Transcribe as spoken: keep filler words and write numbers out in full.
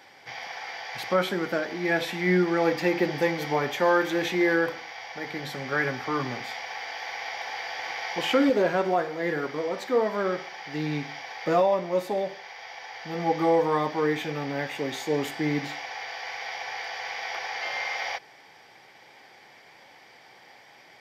especially with that E S U really taking things by charge this year, making some great improvements. We'll show you the headlight later, but let's go over the bell and whistle, and then we'll go over operation on actually slow speeds.